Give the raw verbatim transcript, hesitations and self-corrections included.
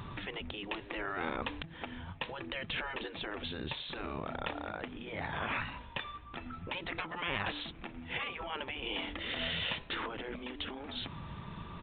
finicky with their uh, with their terms and services. So uh, yeah, need to cover my ass. Hey, you wanna be Twitter mutuals?